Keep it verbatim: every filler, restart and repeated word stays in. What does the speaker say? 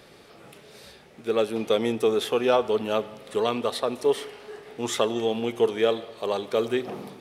Del Ayuntamiento de Soria, doña Yolanda Santos, un saludo muy cordial al alcalde